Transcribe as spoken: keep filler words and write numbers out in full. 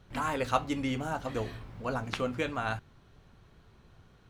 ได้เลยครับยินดีมากครับเดี๋ยววันหลังชวนเพื่อนมา